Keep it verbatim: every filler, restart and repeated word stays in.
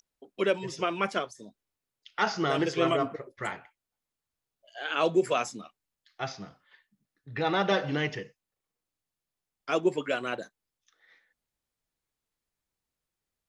What are yes, my matchups now? Arsenal and Slavia Prague. I'll go for Arsenal. Arsenal. Granada United. I'll go for Granada.